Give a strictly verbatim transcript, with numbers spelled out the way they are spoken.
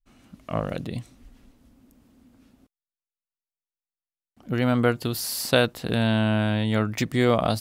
already. Remember to set uh, your G P U as